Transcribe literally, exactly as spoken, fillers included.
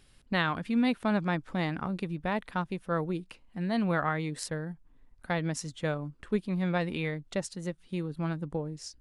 Now, if you make fun of my plan, I'll give you bad coffee for a week. And then where are you, sir?" cried Missus Joe, tweaking him by the ear, just as if he was one of the boys.